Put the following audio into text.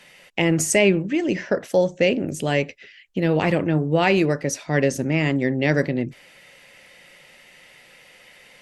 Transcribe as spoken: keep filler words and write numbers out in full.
and say really hurtful things like, you know, I don't know why you work as hard as a man. You're never going to